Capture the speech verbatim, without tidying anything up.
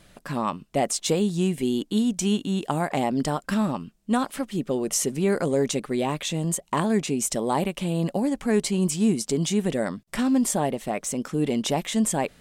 Com. That's J U V E D E R M dot com. Not for people with severe allergic reactions, allergies to lidocaine, or the proteins used in Juvederm. Common side effects include injection site...